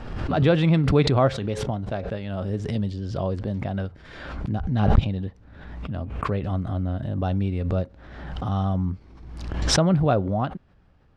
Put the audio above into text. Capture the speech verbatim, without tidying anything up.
I'm judging him way too harshly based upon the fact that, you know, his image has always been kind of not not painted, you know, great on on the by media. But um, someone who I want